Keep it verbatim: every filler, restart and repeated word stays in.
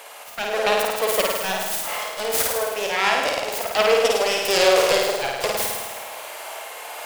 fundamental to success in School and Beyond, and so everything we do is